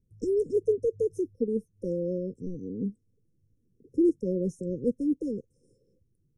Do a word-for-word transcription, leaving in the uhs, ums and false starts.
And I think that that's a pretty fair, um, pretty fair to say. I think that